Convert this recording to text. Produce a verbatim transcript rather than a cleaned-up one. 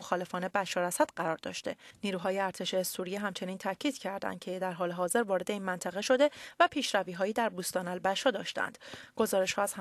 مخالفان بشار اسد قرار داشته. نیروهای ارتش سوریه همچنین تاکید کردند که در حال حاضر وارد این منطقه شده و پیشروی‌هایی در بوستان البشا داشتند. گزارش‌ها از